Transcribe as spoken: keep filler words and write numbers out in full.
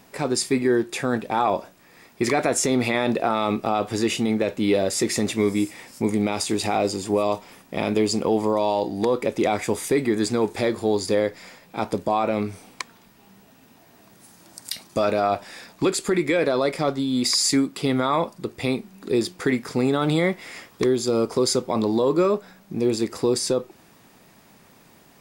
how this figure turned out. He's got that same hand um, uh, positioning that the uh, six inch movie Movie Masters has as well. And there's an overall look at the actual figure. There's no peg holes there at the bottom. But uh, looks pretty good. I like how the suit came out. The paint is pretty clean on here. There's a close-up on the logo. And there's a close-up